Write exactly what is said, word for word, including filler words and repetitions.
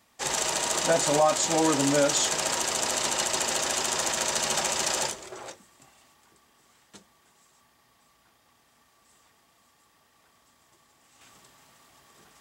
That's a lot slower than this.